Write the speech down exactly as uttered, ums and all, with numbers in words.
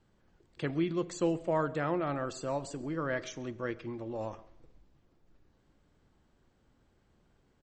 Can we look so far down on ourselves that we are actually breaking the law?